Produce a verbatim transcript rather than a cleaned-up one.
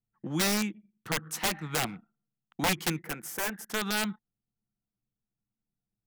we protect them. We can consent to them.